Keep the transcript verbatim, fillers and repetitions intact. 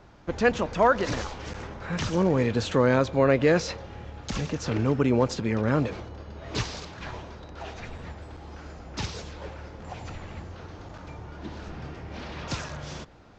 Potential target now. That's one way to destroy Osborn, I guess. Make it so nobody wants to be around him.